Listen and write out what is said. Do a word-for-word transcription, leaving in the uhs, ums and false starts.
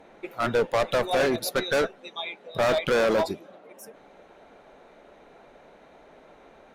and a part of the Inspector Proctorology.